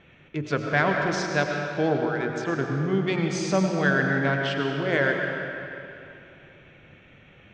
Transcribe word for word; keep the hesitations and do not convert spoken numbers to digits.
it's about to step forward. It's sort of moving somewhere and you're not sure where.